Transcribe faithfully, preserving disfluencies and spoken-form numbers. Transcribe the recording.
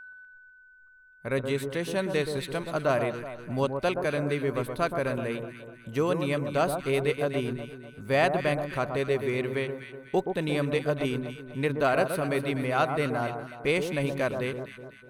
registration ਦੇ system ਅਧਾਰਿਤ ਮੁਅੱਤਲ ਕਰਨ ਦੀ ਵਿਵਸਥਾ ਕਰਨ ਲਈ, ਜੋ ਨਿਯਮ ਦਸ ਏ ਦੇ ਅਧੀਨ ਵੈਧ ਬੈਂਕ ਖਾਤੇ ਦੇ ਵੇਰਵੇ ਉਕਤ ਨਿਯਮ ਦੇ ਅਧੀਨ ਨਿਰਧਾਰਤ ਸਮੇਂ ਦੀ ਮਿਆਦ ਦੇ ਨਾਲ ਪੇਸ਼ ਨਹੀਂ ਕਰਦੇ,